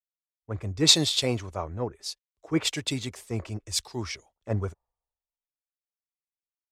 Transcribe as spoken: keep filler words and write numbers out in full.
When conditions change without notice, quick strategic thinking is crucial, and with